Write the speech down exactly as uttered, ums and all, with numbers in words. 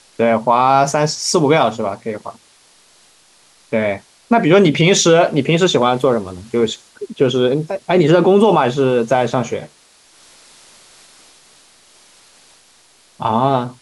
对，滑三四五个小时吧，可以滑。对，那比如说你平时你平时喜欢做什么呢？就是就是哎，你是在工作吗？还是在上学？啊？